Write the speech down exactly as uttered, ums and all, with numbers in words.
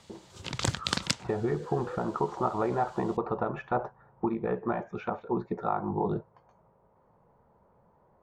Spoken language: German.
Der Höhepunkt fand kurz nach Weihnachten in Rotterdam statt, wo die Weltmeisterschaft ausgetragen wurde.